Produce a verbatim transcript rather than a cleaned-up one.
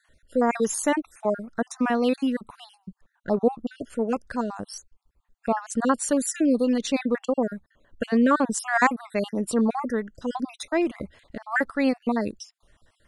For I was sent for unto my lady your queen, I wot not for what cause. For I was not so soon within the chamber door, but anon Sir Agravaine and Sir Mordred called me traitor and recreant knight.